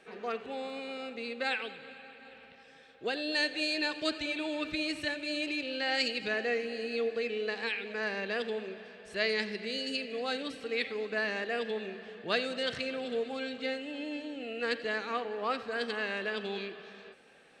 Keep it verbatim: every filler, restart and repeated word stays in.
بعضكم ببعض والذين قتلوا في سبيل الله فلن يضل أعمالهم سيهديهم ويصلح بالهم ويدخلهم الجنة عرفها لهم